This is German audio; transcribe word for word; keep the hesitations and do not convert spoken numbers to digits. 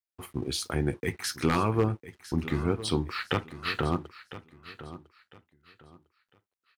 ist eine Exklave und gehört zum Stadtstaat